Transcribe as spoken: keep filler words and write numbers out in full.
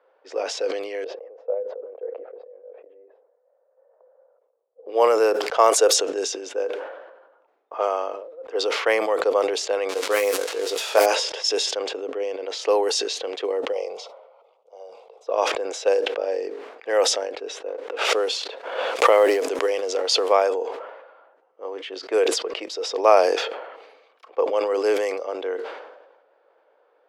these last seven years inside southern Turkey for Syrian refugees. One of the concepts of this is that uh, there's a framework of understanding the brain, that there's a fast system to the brain and a slower system to our brains. And it's often said by neuroscientists that the first priority of the brain is our survival, which is good, it's what keeps us alive. But when we're living under